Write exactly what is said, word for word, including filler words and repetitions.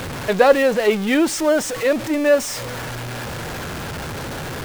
and that is a useless emptiness